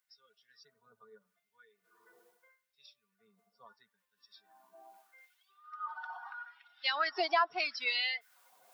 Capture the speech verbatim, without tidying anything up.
所有支持谢霆锋的朋友，我会继续努力做好自己本分，谢谢。两位最佳配角